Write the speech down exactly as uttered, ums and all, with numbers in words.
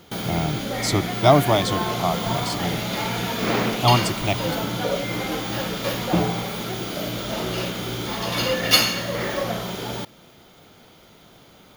Um, so that was why I started the podcast. I, I wanted to connect with people.